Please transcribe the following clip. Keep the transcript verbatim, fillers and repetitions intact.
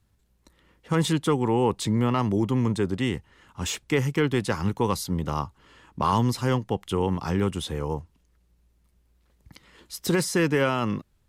현실적으로 직면한 모든 문제들이 쉽게 해결되지 않을 것 같습니다. 마음 사용법 좀 알려주세요. 스트레스에 대한